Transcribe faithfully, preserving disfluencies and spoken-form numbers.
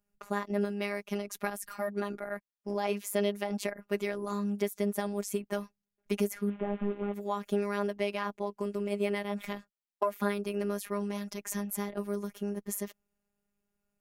Platinum American Express card member. Life's an adventure with your long-distance amorcito. Because who doesn't love walking around the Big Apple con tu media naranja? Or finding the most romantic sunset overlooking the Pacific?